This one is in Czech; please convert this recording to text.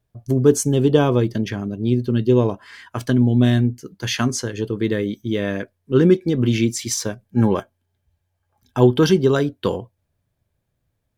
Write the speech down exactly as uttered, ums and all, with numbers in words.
vůbec nevydávají ten žánr, nikdy to nedělala a v ten moment ta šance, že to vydají, je limitně blížící se nule. Autoři dělají to,